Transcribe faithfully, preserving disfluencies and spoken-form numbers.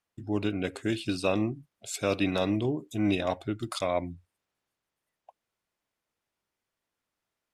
Sie wurde in der Kirche San Ferdinando in Neapel begraben.